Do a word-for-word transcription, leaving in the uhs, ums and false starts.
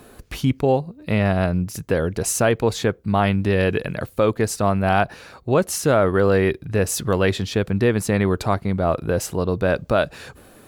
people and they're discipleship minded and they're focused on that. What's uh, really this relationship? And Dave and Sandy were talking about this a little bit, but